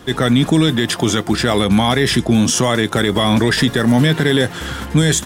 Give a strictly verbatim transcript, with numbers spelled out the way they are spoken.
De caniculă, deci cu zăpușeală mare și cu un soare care va înroși termometrele, nu este